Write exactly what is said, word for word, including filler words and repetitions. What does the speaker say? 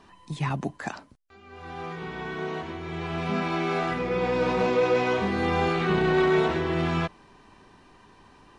jabuka.